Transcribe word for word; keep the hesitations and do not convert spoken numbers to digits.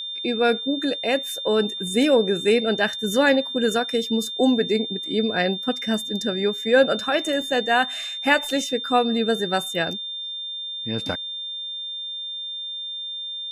über Google Ads und S E O gesehen und dachte, so eine coole Socke, ich muss unbedingt mit ihm ein Podcast-Interview führen. Und heute ist er da. Herzlich willkommen, lieber Sebastian. Ja, danke.